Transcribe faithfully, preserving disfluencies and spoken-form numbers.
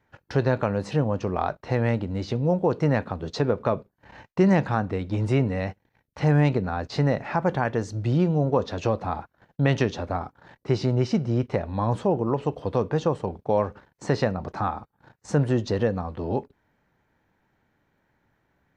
초대간로 치령원 줄라 태외기 니신 원고 디네칸도 제법급 디네칸데 인진네 태외기나 진의 헤파타이티스 B 원고 자조다 맨주자다 대신 니시 디테 망소고 롭소 고도 배셔서 걸 세셔나부터 섬주 제레나도